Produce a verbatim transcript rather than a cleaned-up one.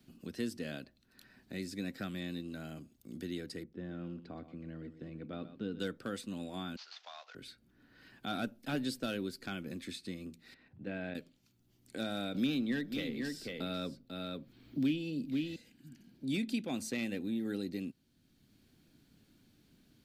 with his dad. And he's going to come in and uh, videotape them talking and everything about the, their personal lives as fathers. Uh, I, I just thought it was kind of interesting that uh, me and your case, your case uh, uh, we we you keep on saying that we really didn't